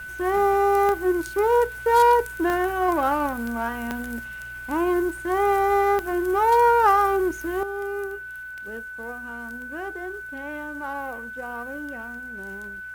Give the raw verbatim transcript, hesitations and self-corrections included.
Seven ships that's now on land, and seven more on sea, with four hundred and ten all jolly young men.